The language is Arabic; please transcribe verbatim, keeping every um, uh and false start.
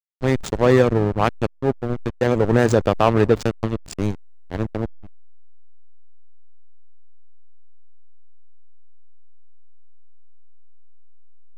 مايك صغير ومعاك لابتوب وممكن تعمل اغنيه زي بتاعت عمرو دياب سنه خمسة وتسعين. يعني انت ممكن